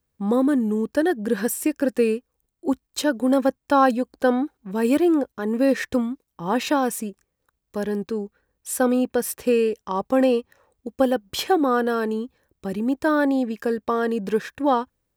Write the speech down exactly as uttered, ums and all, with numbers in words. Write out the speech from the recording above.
मम नूतनगृहस्य कृते उच्चगुणवत्तायुक्तं वयरिङ्ग् अन्वेष्टुम् आशासि, परन्तु समीपस्थे आपणे उपलभ्यमानानि परिमितानि विकल्पानि दृष्ट्वा